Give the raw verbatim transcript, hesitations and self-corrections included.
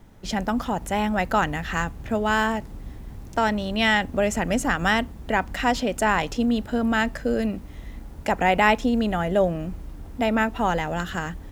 ฉันต้องขอแจ้งไว้ก่อนนะคะเพราะว่าตอนนี้เนี่ยบริษัทไม่สามารถรับค่าใช้จ่ายที่มีเพิ่มมากขึ้นกับรายได้ที่มีน้อยลงได้มากพอแล้วล่ะค่ะ